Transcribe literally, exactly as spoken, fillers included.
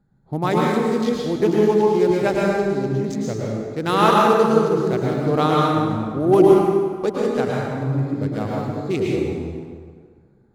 हुमायूं की खोजत को किया था कि नार को करने के दौरान वो बच तरह बचा हुआ